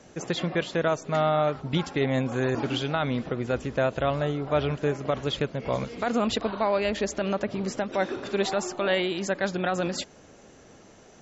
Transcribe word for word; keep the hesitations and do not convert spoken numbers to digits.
Jesteśmy pierwszy raz na bitwie między drużynami improwizacji teatralnej i uważam, że to jest bardzo świetny pomysł. Bardzo nam się podobało. Ja już jestem na takich występach któryś raz z kolei i za każdym razem jest